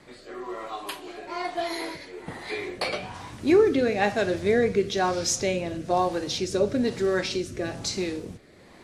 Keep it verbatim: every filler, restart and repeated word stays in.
You were doing, I thought, a very good job of staying involved with it. She's opened the drawer, she's got two.